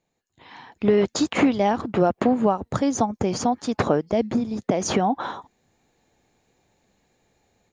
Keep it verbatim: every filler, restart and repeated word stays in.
Le titulaire doit pouvoir présenter son titre d'habilitation.